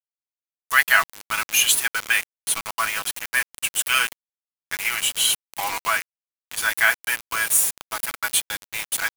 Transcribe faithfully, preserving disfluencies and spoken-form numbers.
breakout, but it was just him and me, so nobody else came in, which was good. And he was just blown away. He's like, I've been with, I'm not going to mention any names, I've